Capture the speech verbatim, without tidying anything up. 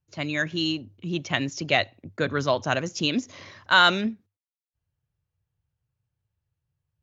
tenure, he he tends to get good results out of his teams. Um,